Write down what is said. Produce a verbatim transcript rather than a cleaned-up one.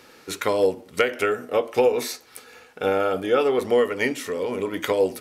is called Vector Up Close. Uh, the other was more of an intro. It'll be called